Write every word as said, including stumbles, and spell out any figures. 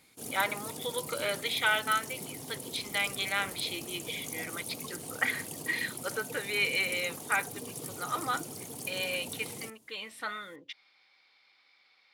Yani mutluluk, eee, dışarıdan değil, insanın içinden gelen bir şey diye düşünüyorum açıkçası. O da tabii, eee, farklı bir konu ama, eee, kesinlikle insanın